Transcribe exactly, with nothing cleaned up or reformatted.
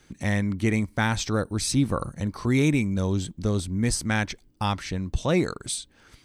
and getting faster at receiver and creating those those mismatch option players.